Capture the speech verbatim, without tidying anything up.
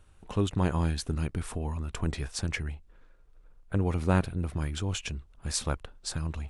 closed my eyes the night before on the twentieth century, and what of that and of my exhaustion, I slept soundly.